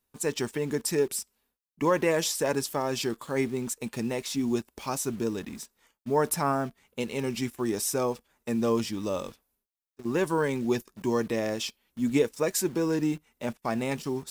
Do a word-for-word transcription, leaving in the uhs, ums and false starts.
It's at your fingertips. DoorDash satisfies your cravings and connects you with possibilities, more time and energy for yourself and those you love. Delivering with DoorDash, you get flexibility and financial